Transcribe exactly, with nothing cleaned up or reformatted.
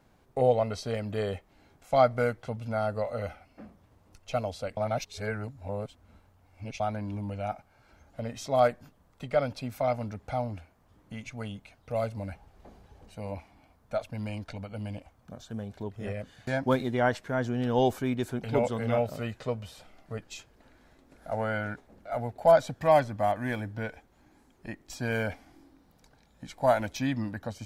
all on the same day. Five bird clubs now got a channel set, and I serial horse, and it's planning them with that, and it's like they guarantee five hundred pounds each week prize money. So that's my main club at the minute. That's the main club, yeah. Yeah. yeah. Weren't you the ice prize winning in all three different clubs in all, on in that? In all three clubs, which I were I were quite surprised about, really, but it uh, it's quite an achievement because